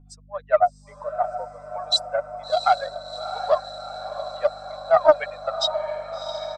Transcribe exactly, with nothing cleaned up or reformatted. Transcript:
Semua jalan di kota Bogor mulus dan tidak ada yang berlubang. Yang minta operator